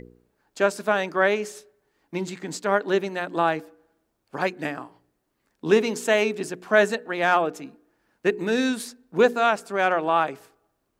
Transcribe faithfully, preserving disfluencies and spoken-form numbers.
Justifying grace means you can start living that life right now. Living saved is a present reality that moves with us throughout our life.